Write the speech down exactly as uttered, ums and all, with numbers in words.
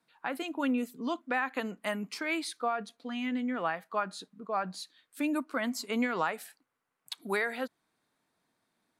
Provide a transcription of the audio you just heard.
I think when you look back and, and trace God's plan in your life, God's, God's fingerprints in your life, where has